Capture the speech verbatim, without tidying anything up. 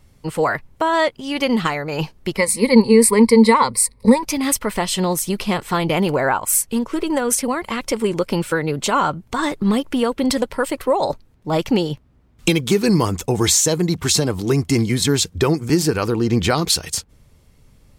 for. But you didn't hire me because you didn't use LinkedIn Jobs. LinkedIn has professionals you can't find anywhere else, including those who aren't actively looking for a new job, but might be open to the perfect role, like me. In a given month, over seventy percent of LinkedIn users don't visit other leading job sites.